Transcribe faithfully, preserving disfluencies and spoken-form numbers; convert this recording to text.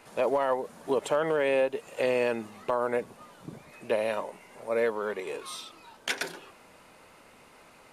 that wire will turn red and burn it down, whatever it is.